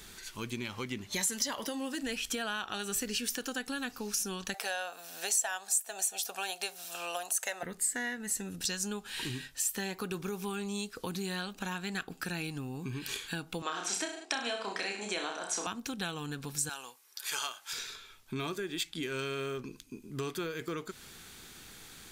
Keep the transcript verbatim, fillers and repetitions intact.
hodiny a hodiny. Já jsem třeba o tom mluvit nechtěla, ale zase, když už jste to takhle nakousnul, tak vy sám jste, myslím, že to bylo někdy v loňském roce, myslím v březnu, mm-hmm. jste jako dobrovolník odjel právě na Ukrajinu mm-hmm. pomáhat. Co jste tam měl konkrétně dělat a co vám to dalo nebo vzalo? Ja, no to je těžký. Bylo to jako rok